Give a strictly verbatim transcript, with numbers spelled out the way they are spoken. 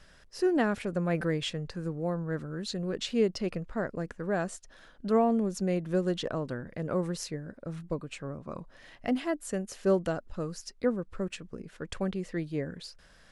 Soon after the migration to the warm rivers, in which he had taken part like the rest, Dron was made village elder and overseer of Bogucharovo, and had since filled that post irreproachably for twenty-three years.